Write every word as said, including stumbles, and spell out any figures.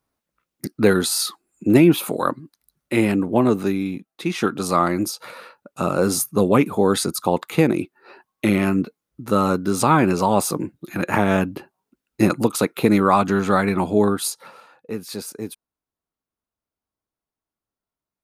there's names for them. And one of the t-shirt designs uh, is the white horse. It's called Kenny. And the design is awesome. And it had, it looks like Kenny Rogers riding a horse. It's just, it's